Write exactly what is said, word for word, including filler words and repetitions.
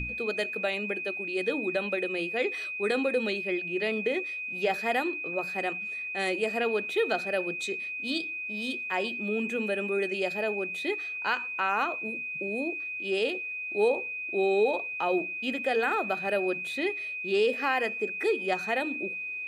பயன்படுத்துவதற்கு பயன்படுத்தக்கூடியது உடம்படுமைகள். உடம்படுமைகள் இரண்டு, யகரம் வகரம். யகர ஒற்று வகர ஒற்று. இ இ ஐ மூன்றும் வரும்பொழுது யகர ஒற்று. அ ஆ உ உ ஏ ஓ ஓ ஔ இதுக்கெல்லாம் வகர ஒற்று. ஏகாரத்திற்கு யகரம்